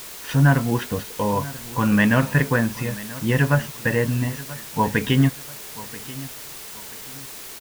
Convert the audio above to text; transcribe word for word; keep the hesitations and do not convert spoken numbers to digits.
Son arbustos o, con menor frecuencia, hierbas perennes o pequeños